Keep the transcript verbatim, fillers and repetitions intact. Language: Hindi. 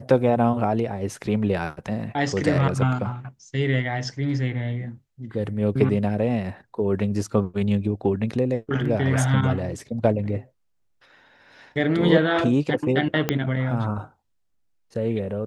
तो कह रहा हूँ खाली आइसक्रीम ले आते हैं, हो आइसक्रीम, हाँ जाएगा हाँ सबका। हाँ, सही रहेगा, आइसक्रीम ही सही रहेगा। गर्मियों के दिन आ रहे हैं, कोल्ड ड्रिंक जिसको भी नहीं होगी वो कोल्ड ड्रिंक ले कोल्ड ड्रिंक लेगा, चलेगा, आइसक्रीम वाले हाँ। आइसक्रीम खा लेंगे। गर्मी में तो ज़्यादा ठीक है ठंड- फिर। ठंडा ही पीना पड़ेगा उसको। हाँ, सही कह रहे हो।